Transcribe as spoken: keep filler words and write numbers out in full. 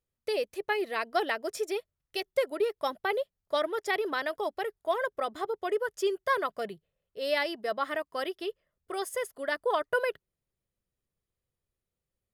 ମତେ ଏଥିପାଇଁ ରାଗ ଲାଗୁଛି ଯେ କେତେଗୁଡ଼ିଏ କମ୍ପାନୀ କର୍ମଚାରୀମାନଙ୍କ ଉପରେ କ'ଣ ପ୍ରଭାବ ପଡ଼ିବ ଚିନ୍ତା ନକରି, ଏ.ଆଇ. ବ୍ୟବହାର କରିକି ପ୍ରୋସେସ୍‌ଗୁଡ଼ାକୁ ଅଟୋମେଟ୍